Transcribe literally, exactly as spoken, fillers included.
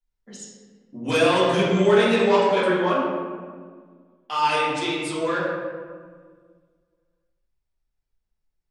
Well, good morning and welcome everyone. I am James Orr.